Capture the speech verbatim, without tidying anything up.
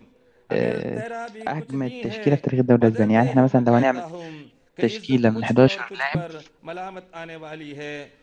آه، أجمد تشكيلة في تاريخ الدوري الأسباني. يعني احنا مثلا لو هنعمل تشكيلة من حداشر لاعب